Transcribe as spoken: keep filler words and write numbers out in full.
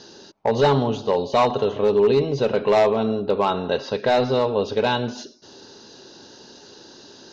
Els amos dels altres redolins arreglaven davant de sa casa les grans